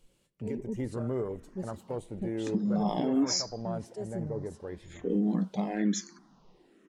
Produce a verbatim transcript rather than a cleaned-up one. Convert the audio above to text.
get the teeth removed, and I'm supposed to do let it heal for a couple months and then go get braces. Four times.